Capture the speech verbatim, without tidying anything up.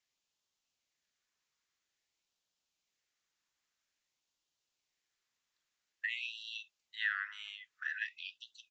يعني